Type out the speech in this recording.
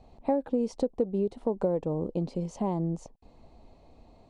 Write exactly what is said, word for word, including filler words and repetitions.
Heracles took the beautiful girdle into his hands.